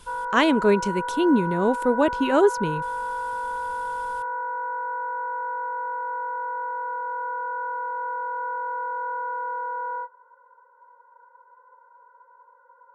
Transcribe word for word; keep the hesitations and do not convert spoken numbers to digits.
I am going to the king, you know, for what he owes me.